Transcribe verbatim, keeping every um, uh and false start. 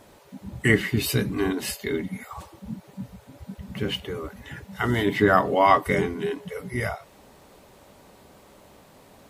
if you're sitting in the studio. Just do it. I mean, if you're out walking, and do, yeah.